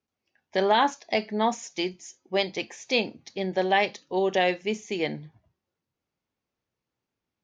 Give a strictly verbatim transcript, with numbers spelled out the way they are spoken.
The last agnostids went extinct in the late Ordovician.